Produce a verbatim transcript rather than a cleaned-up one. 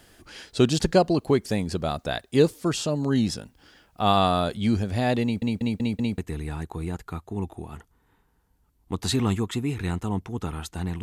So just a couple of quick things about that. If for some reason uh, you have had any... any, any, any, any... Peteli aikoi jatkaa kulkuaan, mutta silloin juoksi vihreän talon puutarhasta hänen